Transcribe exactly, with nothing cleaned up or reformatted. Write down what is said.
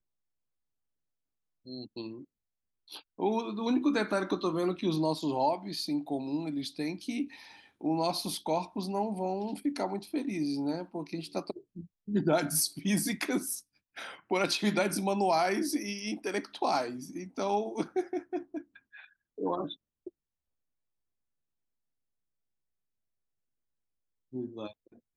Uhum. O, o único detalhe que eu tô vendo é que os nossos hobbies em comum, eles têm que os nossos corpos não vão ficar muito felizes, né? Porque a gente está trocando atividades físicas por atividades manuais e intelectuais. Então, eu acho que